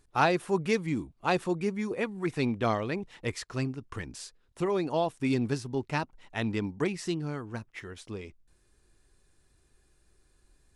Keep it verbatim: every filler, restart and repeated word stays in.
"I forgive you, I forgive you everything, darling," exclaimed the prince, throwing off the invisible cap and embracing her rapturously.